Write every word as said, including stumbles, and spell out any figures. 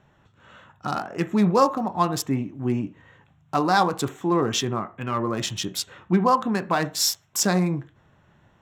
Uh, if we welcome honesty, we allow it to flourish in our in our relationships. We welcome it by saying,